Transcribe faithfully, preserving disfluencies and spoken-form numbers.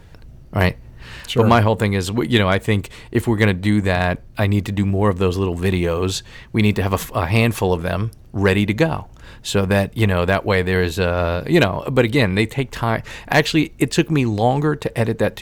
right? Sure. But my whole thing is, you know, I think if we're going to do that, I need to do more of those little videos. We need to have a, a handful of them ready to go. So that, you know, that way there's, uh, you know, but again, they take time. Actually, it took me longer to edit that